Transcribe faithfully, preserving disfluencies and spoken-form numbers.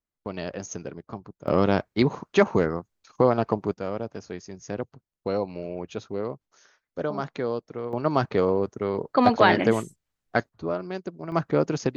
poner, encender mi computadora y ju- yo juego. Juego en la computadora, te soy sincero, pu- juego muchos juegos, pero Oh, más que otro, uno más que otro. ¿cómo Actualmente, un- cuáles? actualmente uno más que otro